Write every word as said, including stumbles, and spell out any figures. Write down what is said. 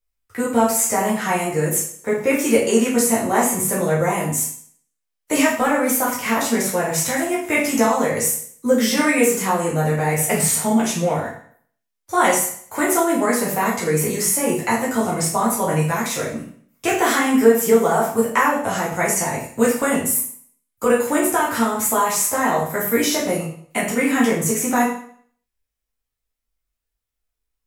Scoop up stunning high-end goods for fifty to eighty percent less than similar brands. They have buttery soft cashmere sweaters starting at fifty dollars, luxurious Italian leather bags, and so much more. Plus, Quince only works with factories that use safe, ethical, and responsible manufacturing. Get the high-end goods you'll love without the high price tag with Quince. Go to quince.com slash style for free shipping and three hundred sixty-five